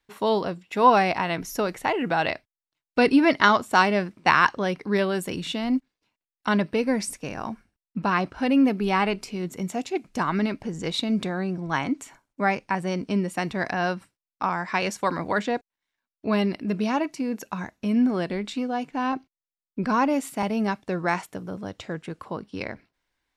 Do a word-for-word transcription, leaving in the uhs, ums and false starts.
full of joy and I'm so excited about it. But even outside of that, like realization on a bigger scale, by putting the Beatitudes in such a dominant position during Lent, right, as in in the center of our highest form of worship, when the Beatitudes are in the liturgy like that, God is setting up the rest of the liturgical year.